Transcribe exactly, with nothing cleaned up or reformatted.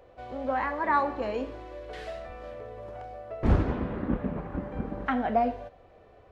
Rồi ăn ở đâu chị? Ăn ở đây.